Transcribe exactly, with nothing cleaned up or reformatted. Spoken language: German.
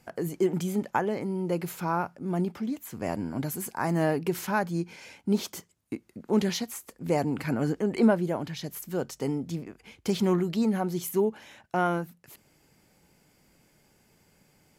die sind alle in der Gefahr, manipuliert zu werden. Und das ist eine Gefahr, die nicht unterschätzt werden kann also, und immer wieder unterschätzt wird. Denn die Technologien haben sich so äh,